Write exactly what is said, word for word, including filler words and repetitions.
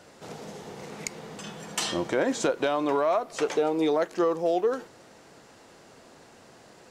Okay, set down the rod, set down the electrode holder.